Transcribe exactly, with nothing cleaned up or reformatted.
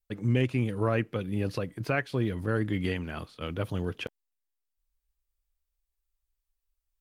like making it right, but you know, it's like it's actually a very good game now, so definitely worth checking.